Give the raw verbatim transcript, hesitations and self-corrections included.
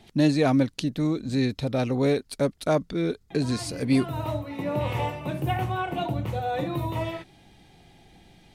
نزي عملكيتو زي تدالوه تبتاب ازي السعبيو